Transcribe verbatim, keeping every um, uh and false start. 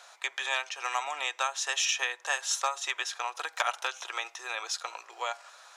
che bisogna lanciare una moneta, se esce testa si pescano tre carte, altrimenti se ne pescano due.